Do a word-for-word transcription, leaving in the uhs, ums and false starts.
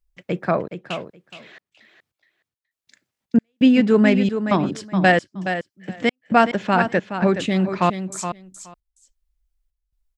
a coach, a coach, a coach. Maybe you do, maybe you do, maybe you don't. But but think about the fact that coaching costs